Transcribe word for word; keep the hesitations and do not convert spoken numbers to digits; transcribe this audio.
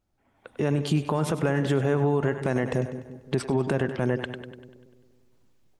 यानी कि कौन सा प्लैनेट जो है वो रेड प्लैनेट है, जिसको बोलते हैं रेड प्लैनेट?